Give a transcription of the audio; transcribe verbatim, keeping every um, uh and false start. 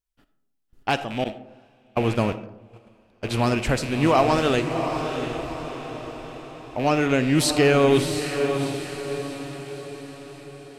At the moment, I was done with it. I just wanted to try something new. I wanted to like, I wanted to learn new skills.